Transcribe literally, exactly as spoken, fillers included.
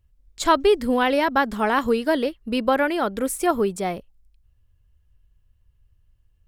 ଛବି ଧୂଆଁଳିଆ ବା ଧଳା ହୋଇଗଲେ ବିବରଣୀ ଅଦୃଶ୍ୟ ହୋଇଯାଏ ।